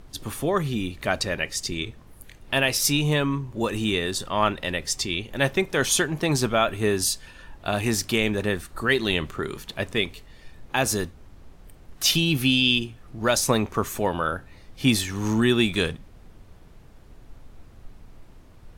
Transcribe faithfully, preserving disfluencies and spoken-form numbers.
It's before he got to N X T, and I see him what he is on N X T, and I think there are certain things about his uh, his game that have greatly improved. I think as a T V wrestling performer, he's really good.